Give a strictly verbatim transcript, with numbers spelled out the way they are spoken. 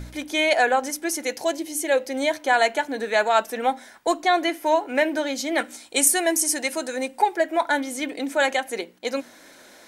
Euh, leur dix plus était trop difficile à obtenir car la carte ne devait avoir absolument aucun défaut, même d'origine, et ce même si ce défaut devenait complètement invisible une fois la carte scellée. Et donc